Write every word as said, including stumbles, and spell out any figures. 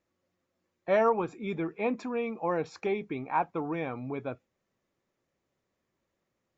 Air was either entering or escaping at the rim with a